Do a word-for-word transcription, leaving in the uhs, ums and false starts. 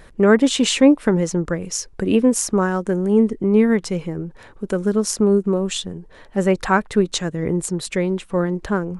Nor did she shrink from his embrace, but even smiled and leaned nearer to him with a little smooth motion, as they talked to each other in some strange foreign tongue.